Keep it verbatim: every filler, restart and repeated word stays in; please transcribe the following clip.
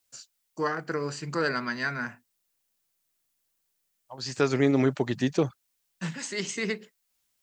cuatro o cinco de la mañana. Ah, pues sí estás durmiendo muy poquitito. Sí, sí.